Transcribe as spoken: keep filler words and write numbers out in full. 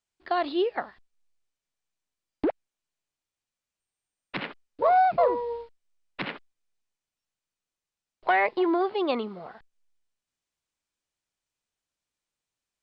got here? Why aren't you moving anymore?